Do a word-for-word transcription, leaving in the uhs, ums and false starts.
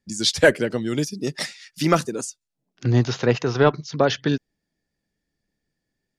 diese Stärke der Community. Nee. Wie macht ihr das? Nee, das ist recht. Also wir haben zum Beispiel